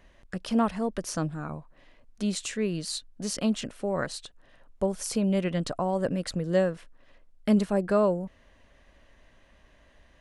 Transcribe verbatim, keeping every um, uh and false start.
I cannot help it somehow. These trees, this ancient forest, both seem knitted into all that makes me live. And if I go...